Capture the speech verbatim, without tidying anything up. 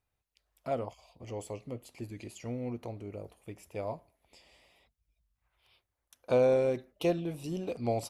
Alors, je ressors juste ma petite liste de questions, le temps de la trouver, et cetera. Euh, quelle ville... Bon,